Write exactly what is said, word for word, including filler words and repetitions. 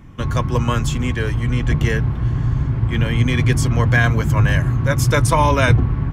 in a couple of months, you need to you need to get, you know, you need to get some more bandwidth on there. That's that's all that